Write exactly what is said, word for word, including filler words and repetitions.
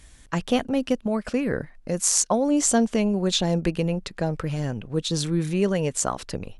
I can't make it more clear. It's only something which I am beginning to comprehend, which is revealing itself to me.